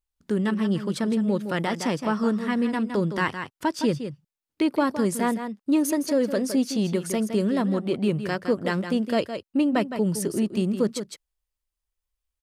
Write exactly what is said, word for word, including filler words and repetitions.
từ năm hai nghìn không trăm lẻ một và đã trải qua hơn hai mươi năm tồn tại, phát triển. Tuy qua thời gian, nhưng sân chơi vẫn duy trì được danh tiếng là một địa điểm cá cược đáng tin cậy, minh bạch cùng sự uy tín vượt trội.